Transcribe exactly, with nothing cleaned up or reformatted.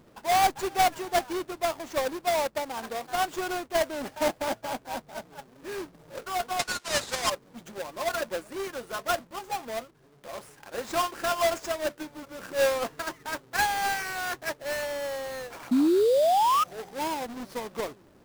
با چی گپ شده که تو با خوشحالی با آتم انداختن شروع کردیم. اداداد باشد جوانا را به زیر و زبر بزمان تا سرشان خلاص شما تو ببخو. آقا موسی گل